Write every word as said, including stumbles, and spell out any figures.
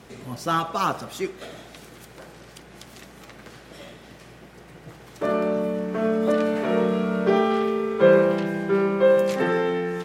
哦，三百十首。